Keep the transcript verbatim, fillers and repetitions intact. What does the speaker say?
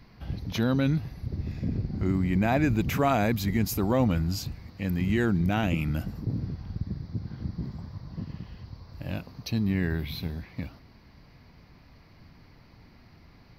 German who united the tribes against the Romans in the year nine. Yeah, ten years or yeah.